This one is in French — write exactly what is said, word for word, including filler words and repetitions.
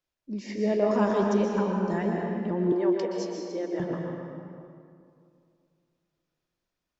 Il fut alors arrêté à Hendaye et emmené en captivité à Berlin.